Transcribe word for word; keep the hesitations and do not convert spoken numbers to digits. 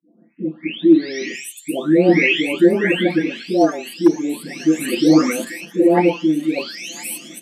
instituted that mandate, you know, they were something that strong to avoid from getting the government, but honestly, you know,